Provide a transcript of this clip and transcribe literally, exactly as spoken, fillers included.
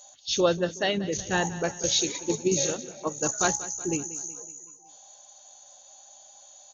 She was assigned the third Battleship Division of the first Fleet.